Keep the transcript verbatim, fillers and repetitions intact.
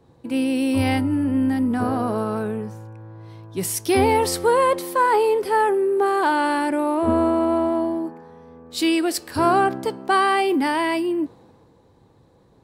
In the north, you scarce would find her marrow. She was courted by nine